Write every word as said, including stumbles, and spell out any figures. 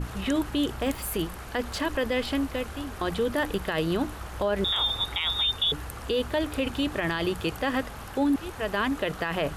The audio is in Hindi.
यू पी एफ सी अच्छा प्रदर्शन करती मौजूदा इकाइयों और एकल खिड़की प्रणाली के तहत पूंजी प्रदान करता है।